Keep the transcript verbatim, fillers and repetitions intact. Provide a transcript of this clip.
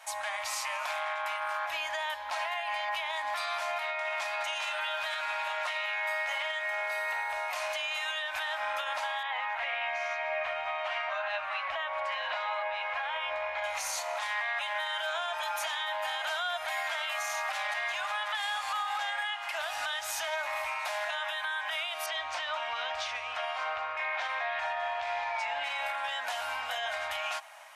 Special, it will be that way again. Do you remember me then? Do you remember my face? Or have we left it all behind us? In that other time, that other place. You remember when I cut myself, carving our names into a tree? Do you remember me?